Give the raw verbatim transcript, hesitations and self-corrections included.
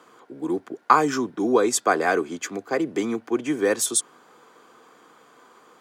O grupo ajudou a espalhar o ritmo caribenho por diversos